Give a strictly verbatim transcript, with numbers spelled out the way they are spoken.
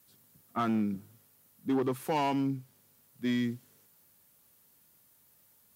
and they would have formed the